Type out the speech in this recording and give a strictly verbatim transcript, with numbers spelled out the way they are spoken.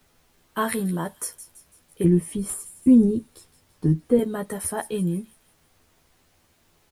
Arimath est le fils unique de Teg Matapha Aîné.